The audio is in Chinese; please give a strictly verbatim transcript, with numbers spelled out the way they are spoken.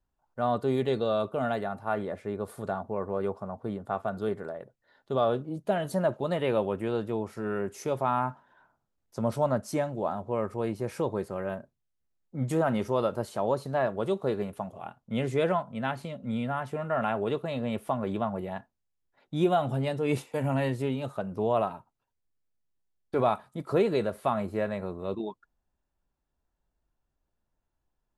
然后对于这个个人来讲，他也是一个负担，或者说有可能会引发犯罪之类的，对吧？但是现在国内这个，我觉得就是缺乏怎么说呢，监管或者说一些社会责任。你就像你说的，他小额信贷我就可以给你放款，你是学生，你拿信你拿学生证来，我就可以给你放个一万块钱，一万块钱对于学生来说就已经很多了，对吧？你可以给他放一些那个额度。